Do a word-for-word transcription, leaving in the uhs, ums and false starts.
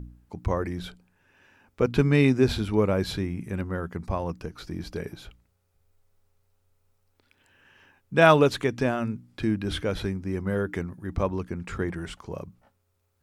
parties. But to me, this is what I see in American politics these days. Now let's get down to discussing the American Republican Traitors Club.